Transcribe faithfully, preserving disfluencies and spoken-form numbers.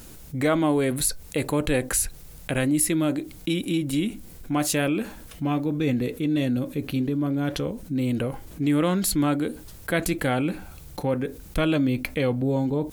Gamma waves e cortex. Ranyisi mag E E G machal mago bende ineno e kinde ma ng'ato nindo. Neurons mag cortical kod thalamic e obwongo